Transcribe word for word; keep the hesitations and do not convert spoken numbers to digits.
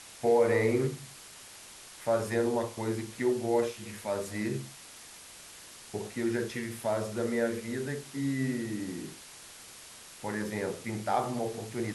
porém fazendo uma coisa que eu gosto de fazer, porque eu já tive fase da minha vida que, por exemplo, pintava uma oportunidade